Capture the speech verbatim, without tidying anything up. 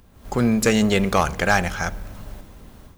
คุณใจเย็นๆก่อนก็ได้นะครับ